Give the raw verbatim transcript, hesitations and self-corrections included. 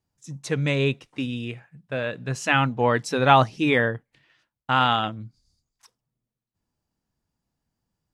to make the the the soundboard so that I'll hear um